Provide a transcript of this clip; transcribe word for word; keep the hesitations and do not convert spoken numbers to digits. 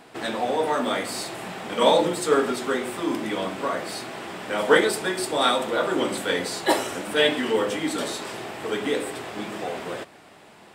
and all of our mice, and all who serve this great food beyond price. Now bring us a big smile to everyone's face, and thank you, Lord Jesus, for the gift we call grace.